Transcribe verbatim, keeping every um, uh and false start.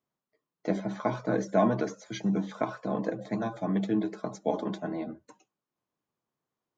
Der Verfrachter ist damit das zwischen Befrachter und Empfänger vermittelnde Transportunternehmen.